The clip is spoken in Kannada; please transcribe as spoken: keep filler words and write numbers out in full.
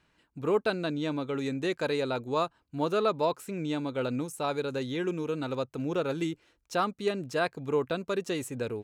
ಬ್ರೋಟನ್ನ ನಿಯಮಗಳು ಎಂದೇ ಕರೆಯಲಾಗುವ ಮೊದಲ ಬಾಕ್ಸಿಂಗ್ ನಿಯಮಗಳನ್ನು ಸಾವಿರದ ಏಳುನೂರ ನಲವತ್ಮೂರರಲ್ಲಿ ಚಾಂಪಿಯನ್ ಜ್ಯಾಕ್ ಬ್ರೋಟನ್ ಪರಿಚಯಿಸಿದರು.